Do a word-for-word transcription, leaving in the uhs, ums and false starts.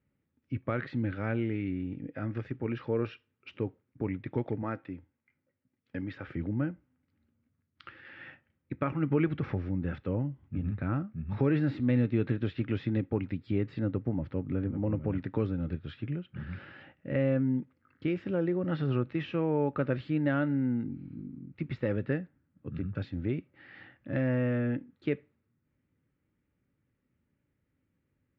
υπάρξει μεγάλη, αν δοθεί πολύς χώρος στο πολιτικό κομμάτι, εμείς θα φύγουμε. Υπάρχουν πολλοί που το φοβούνται αυτό, γενικά, mm-hmm. χωρίς να σημαίνει ότι ο τρίτος κύκλος είναι πολιτική, έτσι, να το πούμε αυτό. Δηλαδή, mm-hmm. μόνο πολιτικός δεν είναι ο τρίτος κύκλος. Mm-hmm. Ε, και ήθελα λίγο να σας ρωτήσω, καταρχήν, αν, τι πιστεύετε ότι mm-hmm. θα συμβεί ε, και